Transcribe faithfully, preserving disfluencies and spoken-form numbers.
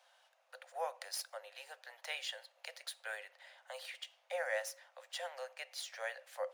But workers on illegal plantations get exploited and huge areas of jungle get destroyed for